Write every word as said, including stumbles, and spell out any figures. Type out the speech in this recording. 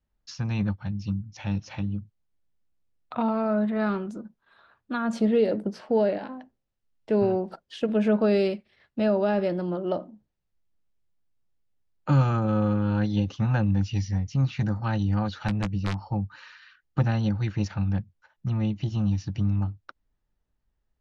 室内的环境才才有。哦，这样子，那其实也不错呀，嗯，就是不是会没有外边那么冷？呃，也挺冷的，其实进去的话也要穿的比较厚，不然也会非常冷，因为毕竟也是冰嘛。